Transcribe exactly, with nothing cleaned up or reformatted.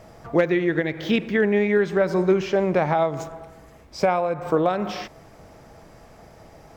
Whether you're going to keep your New Year's resolution to have salad for lunch,